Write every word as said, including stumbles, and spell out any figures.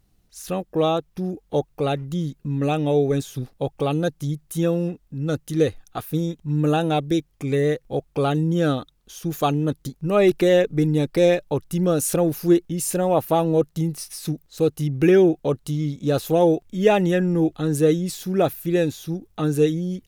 Sankloa tu okla di mlanga owensu, okla na ti tião na ti le, afin mlanga bekle okla nia sufan na ti. Noi ke benia ke otima sran ufue, isran wafang oti su, soti bleo oti yaswao, iya nieno anze i su la filen su, anze i